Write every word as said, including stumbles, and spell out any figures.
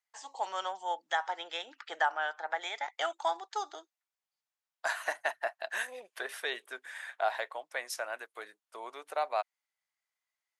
como eu não vou dar pra ninguém, porque dá maior trabalheira, eu como tudo. Perfeito. A recompensa, né? Depois de todo o trabalho.